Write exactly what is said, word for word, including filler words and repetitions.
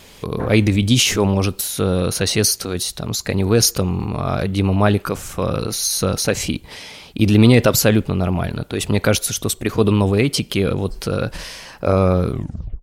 Аида Ведищева может соседствовать там, с Канье Уэстом, а Дима Маликов с Софи. И для меня это абсолютно нормально. То есть мне кажется, что с приходом новой этики вот